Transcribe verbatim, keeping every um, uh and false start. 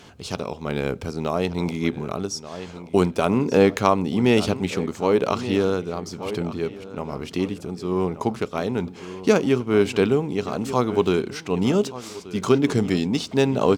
Ich hatte auch meine Personalien hingegeben und alles. Und dann, äh, kam 'ne E-Mail, ich hatte mich schon gefreut: „Ach hier, da haben Sie bestimmt hier noch mal bestätigt und so“, und guckte rein und ja, Ihre Bestellung, Ihre Anfrage wurde storniert. Die Gründe können wir Ihnen nicht nennen, aus